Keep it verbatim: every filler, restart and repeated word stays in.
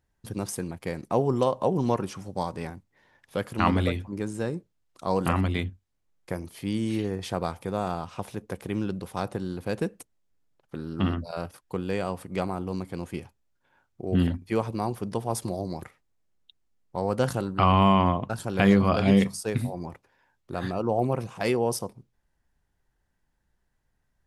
في نفس المكان، اول لا اول مره يشوفوا بعض يعني. فاكر الموضوع عمل ده ايه؟ كان جه ازاي؟ اقول لك. عمل ايه؟ كان في شبه كده حفله تكريم للدفعات اللي فاتت في ال... امم. في الكليه او في الجامعه اللي هم كانوا فيها. وكان امم. في واحد معاهم في الدفعه اسمه عمر. هو دخل اه، دخل ايوه، الحفله دي ايوه. بشخصيه عمر. لما قالوا عمر الحقيقي وصل،